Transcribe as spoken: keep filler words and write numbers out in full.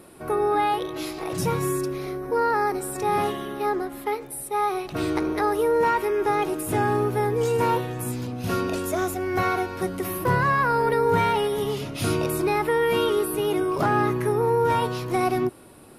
The way I just wanna stay. And my friend said, I know you love him, but it's over, mate. It doesn't matter, put the phone away. It's never easy to walk away. Let him